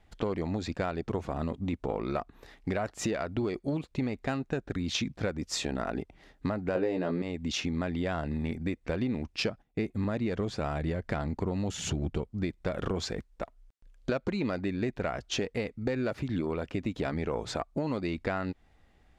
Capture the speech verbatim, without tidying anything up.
repertorio musicale profano di Polla, grazie a due ultime cantatrici tradizionali, Maddalena Medici Malianni, detta Linuccia, e Maria Rosaria Cancro Mossuto, detta Rosetta. La prima delle tracce è Bella figliuola che ti chiami Rosa, uno dei canti